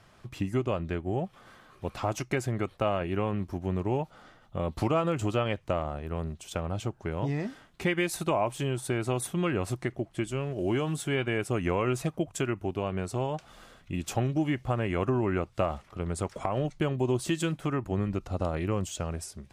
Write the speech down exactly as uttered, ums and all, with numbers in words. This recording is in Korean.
비교도 안 되고 뭐 다 죽게 생겼다 이런 부분으로 어, 불안을 조장했다 이런 주장을 하셨고요. 예. 케이비에스도 아홉 시 뉴스에서 스물여섯 개 꼭지 중 오염수에 대해서 열세 꼭지를 보도하면서 이 정부 비판에 열을 올렸다. 그러면서 광우병 보도 시즌이를 보는 듯하다 이런 주장을 했습니다.